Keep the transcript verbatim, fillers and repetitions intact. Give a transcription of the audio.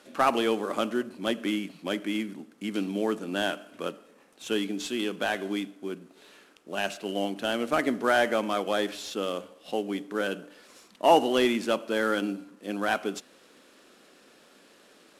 Probably over one hundred, might be, might be even more than that. But so you can see a bag of wheat would last a long time. If I can brag on my wife's uh, whole wheat bread, all the ladies up there in, in Rapids